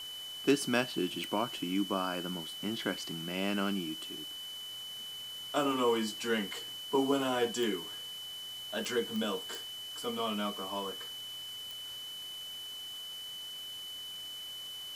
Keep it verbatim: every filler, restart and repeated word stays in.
This message is brought to you by the most interesting man on YouTube. I don't always drink, but when I do, I drink milk, because I'm not an alcoholic.